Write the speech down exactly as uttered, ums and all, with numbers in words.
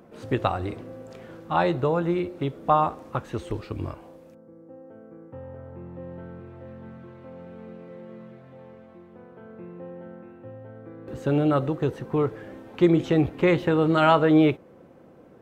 Спитали, ai doli i pa aksesueshëm. Se në na duket sikur kemi qenë keq edhe në radhë një